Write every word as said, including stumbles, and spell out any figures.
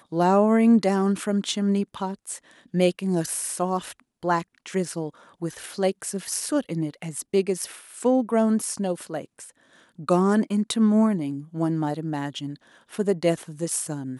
lowering down from chimney pots, making a soft black drizzle with flakes of soot in it as big as full-grown snowflakes, gone into mourning, one might imagine, for the death of the sun.